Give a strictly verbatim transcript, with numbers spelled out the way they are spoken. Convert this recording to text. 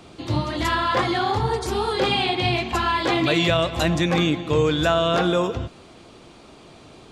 लालो झूले रे पालने, मैया अंजनी को लालो।